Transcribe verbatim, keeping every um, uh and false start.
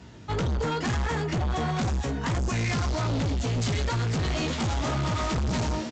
多看看，爱会让我们坚持到最后。